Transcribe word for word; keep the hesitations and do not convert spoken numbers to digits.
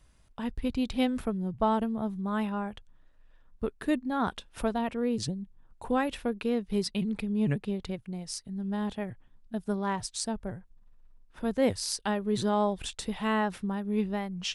I pitied him from the bottom of my heart, but could not, for that reason, quite forgive his incommunicativeness in the matter of the Last Supper. For this I resolved to have my revenge.